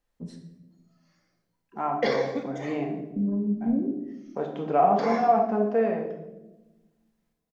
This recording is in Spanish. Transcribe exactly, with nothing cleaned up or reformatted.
Ah, pues, pues bien. Ujú. Pues tu trabajo suena bastante,